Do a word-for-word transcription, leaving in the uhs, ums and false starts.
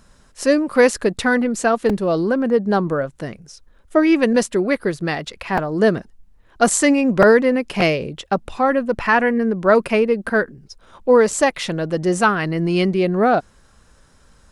Soon Chris could turn himself into a limited number of things, for even Mister Wicker's magic had a limit. A singing bird in a cage, a part of the pattern in the brocaded curtains, or a section of the design in the Indian rug.